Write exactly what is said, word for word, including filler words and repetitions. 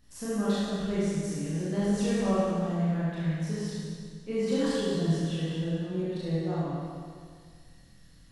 So much complacency is a necessary part of the manufacturing system, is just as necessary to the community at large.